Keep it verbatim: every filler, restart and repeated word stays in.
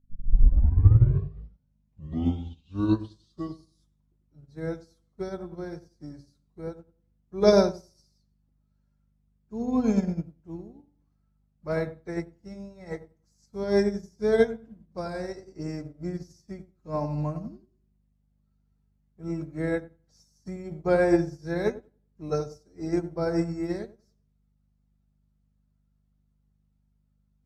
z square by c square plus two into by taking xyz by abc common will get c by z plus a by x